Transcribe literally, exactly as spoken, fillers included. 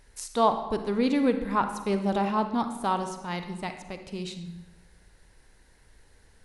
stop, but the reader would perhaps feel that I had not satisfied his expectation.